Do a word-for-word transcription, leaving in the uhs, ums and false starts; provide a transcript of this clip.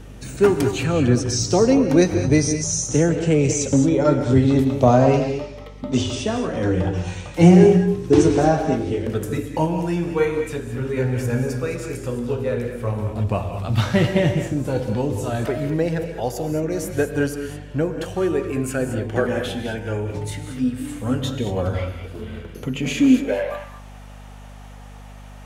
Filled with challenges, starting with this staircase. We are greeted by the shower area, and there's a bath in here. But the only way to really understand this place is to look at it from above. My hands can touch both sides. But you may have also noticed that there's no toilet inside the apartment. You actually gotta go to the front door. Put your shoes back.